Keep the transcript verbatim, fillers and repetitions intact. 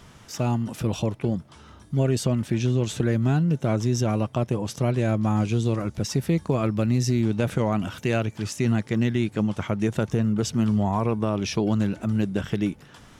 صام في الخرطوم. موريسون في جزر سليمان لتعزيز علاقات أستراليا مع جزر الباسيفيك. وألبانيزي يدافع عن اختيار كريستينا كينيلي كمتحدثة باسم المعارضة لشؤون الأمن الداخلي.